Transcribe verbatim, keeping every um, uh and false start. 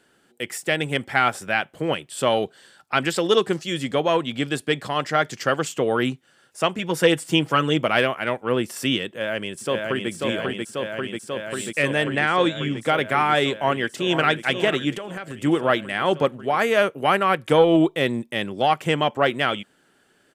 extending him past that point. So I'm just a little confused. You go out, you give this big contract to Trevor Story. Some people say it's team friendly, but I don't. I don't really see it. I mean, it's still a pretty big deal. Pretty big, still pretty big, still pretty big. And then now you've got a guy on your team, and I, I get it. You don't have to do it right now, but why? Uh, why not go and and lock him up right now? You,